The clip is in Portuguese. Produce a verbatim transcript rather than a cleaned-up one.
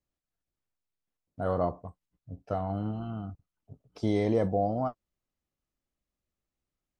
na Europa. Então, que ele é bom